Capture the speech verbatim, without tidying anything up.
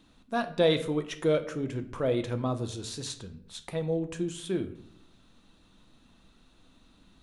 That day for which Gertrude had prayed her mother's assistance came all too soon.